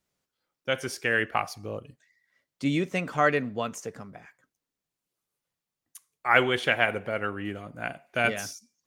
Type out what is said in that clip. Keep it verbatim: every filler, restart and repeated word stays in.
That's a scary possibility. Do you think Harden wants to come back? I wish I had a better read on that. That's